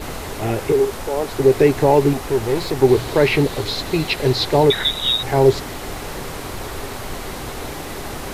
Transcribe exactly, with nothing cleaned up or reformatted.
uh, in response to what they call the pervasive repression of speech and scholarship. Palestine.